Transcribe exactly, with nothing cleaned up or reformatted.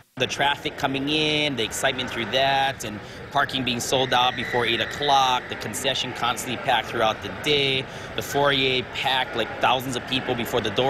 The traffic coming in, the excitement through that, and parking being sold out before eight o'clock, the concession constantly packed throughout the day, the foyer packed like thousands of people before the door.